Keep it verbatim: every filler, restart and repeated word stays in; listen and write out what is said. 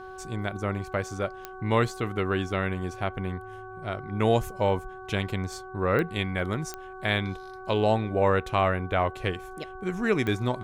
in that zoning space is that most of the rezoning is happening uh, north of Jenkins Road in Nedlands and along Waratah and Dalkeith. Yep. But really, there's not